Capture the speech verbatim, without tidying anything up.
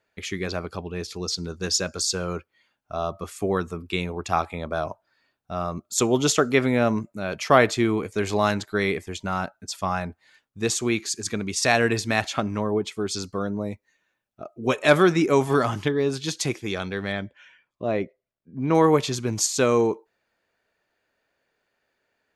Make sure you guys have a couple days to listen to this episode uh, before the game we're talking about. Um, so we'll just start giving them, uh, try to, if there's lines, great. If there's not, it's fine. This week's is going to be Saturday's match on Norwich versus Burnley. Uh, whatever the over under is, just take the under, man. Like, Norwich has been so